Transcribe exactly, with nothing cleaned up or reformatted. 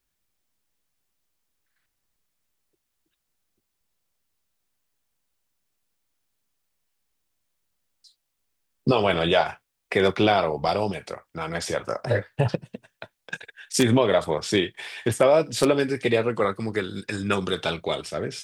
No, bueno, ya, quedó claro, barómetro. No, no es cierto. Sismógrafo, sí. Estaba, solamente quería recordar como que el, el nombre tal cual, ¿sabes?